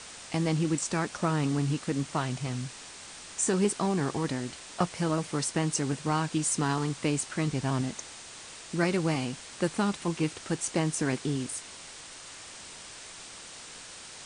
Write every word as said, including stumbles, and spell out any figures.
and then he would start crying when he couldn't find him. So his owner ordered a pillow for Spencer with Rocky's smiling face printed on it. Right away, the thoughtful gift put Spencer at ease.